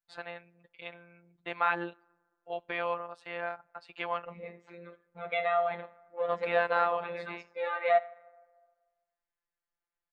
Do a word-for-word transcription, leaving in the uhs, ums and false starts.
en, en de mal o peor, o sea, así que bueno, sí, sí, no, no queda nada bueno, no queda nada bueno, sí.